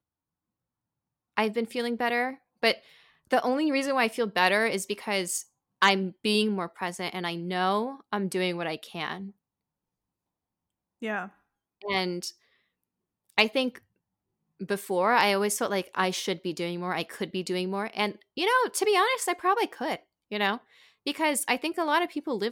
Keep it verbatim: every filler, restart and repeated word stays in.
I've been feeling better. But the only reason why I feel better is because I'm being more present and I know I'm doing what I can. Yeah. And I think before I always felt like I should be doing more. I could be doing more. And, you know, to be honest, I probably could, you know, because I think a lot of people live